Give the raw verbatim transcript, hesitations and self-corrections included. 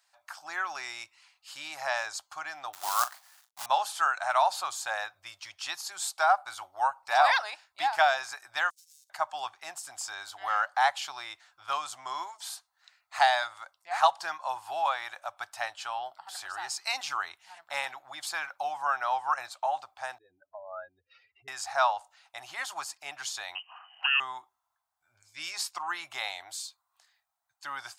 clearly he has put in the work. Mostert had also said the jiu-jitsu stuff is worked out. Clearly, yeah. Because there are a couple of instances mm. where actually those moves have yeah. helped him avoid a potential one hundred percent serious injury. one hundred percent And we've said it over and over, and it's all dependent on his health. And here's what's interesting. Through these three games, through the